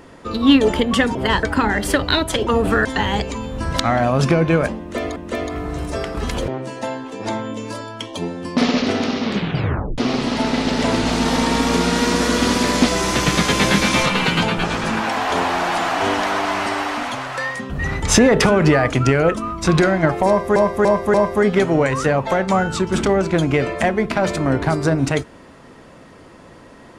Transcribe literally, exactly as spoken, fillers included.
You can jump that car, so I'll take over bet. Alright, let's go do it. See, I told you I could do it. So during our fall free, fall free, fall free, fall free giveaway sale, Fred Martin Superstore is going to give every customer who comes in and takes